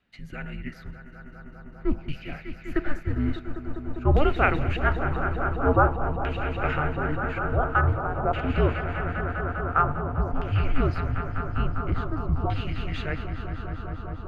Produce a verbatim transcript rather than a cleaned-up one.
چه زنایی رسوندن دیگر سپس نوشت شما رو فراموش نکنید و همواره به شما همین دار اما این عشق زودی شکل